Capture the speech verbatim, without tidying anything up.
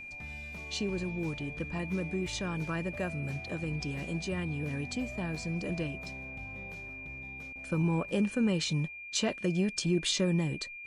She was awarded the Padma Bhushan by the Government of India in January two thousand eight. For more information, check the YouTube show note.